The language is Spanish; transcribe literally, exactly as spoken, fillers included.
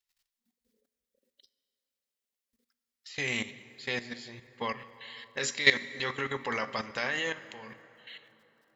Sí, sí, sí, sí. Por, es que yo creo que por la pantalla, por